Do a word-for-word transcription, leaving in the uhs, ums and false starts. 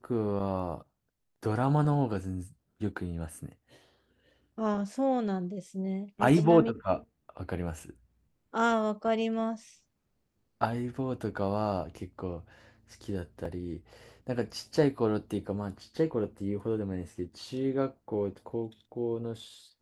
僕はドラマの方が全然よく見ますね。ああ、そうなんですね。え、相ちなみに、棒とかわかります？ああ、わかります。相棒とかは結構好きだったり、なんかちっちゃい頃っていうか、まあちっちゃい頃っていうほどでもないですけど、中学校、高校の